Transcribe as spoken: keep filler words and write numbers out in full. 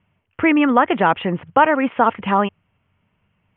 Premium luggage options, buttery soft Italian.